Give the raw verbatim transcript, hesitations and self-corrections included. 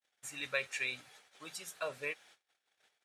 easily by train, which is a very